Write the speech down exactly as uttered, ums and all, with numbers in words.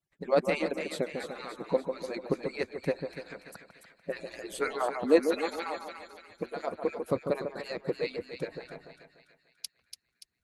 دلوقتي هي اللي شغالة بكم زي كلية زراعة، كلية زراعة كلها كلها مفكرة إن هي كلية